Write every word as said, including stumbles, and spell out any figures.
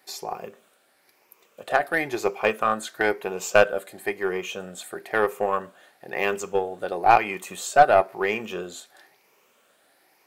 slide. Attack Range is a Python script and a set of configurations for Terraform and Ansible that allow you to set up ranges